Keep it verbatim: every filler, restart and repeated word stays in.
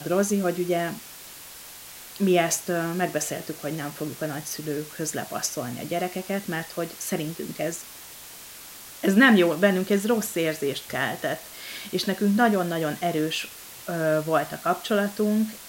Rozi, hogy ugye mi ezt megbeszéltük, hogy nem fogjuk a nagyszülőkhöz lepasszolni a gyerekeket, mert hogy szerintünk ez, ez nem jó, bennünk ez rossz érzést keltett. És nekünk nagyon-nagyon erős ö, volt a kapcsolatunk,